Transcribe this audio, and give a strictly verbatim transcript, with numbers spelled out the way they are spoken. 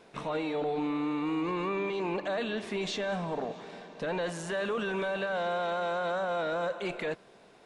خير من ألف شهر تنزل الملائكة